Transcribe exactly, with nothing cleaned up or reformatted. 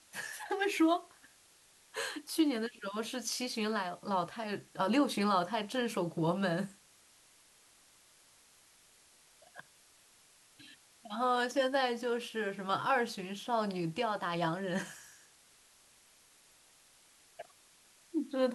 他们说去年的时候是七旬老老太呃六旬老太镇守国门，然后现在就是什么二旬少女吊打洋人，真的